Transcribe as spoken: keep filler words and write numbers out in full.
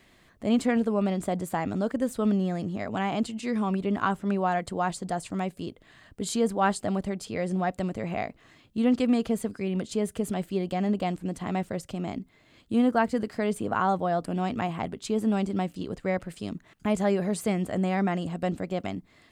Then he turned to the woman and said to Simon, "Look at this woman kneeling here. When I entered your home, you didn't offer me water to wash the dust from my feet, but she has washed them with her tears and wiped them with her hair. You didn't give me a kiss of greeting, but she has kissed my feet again and again from the time I first came in. You neglected the courtesy of olive oil to anoint my head, but she has anointed my feet with rare perfume. I tell you, her sins, and they are many, have been forgiven.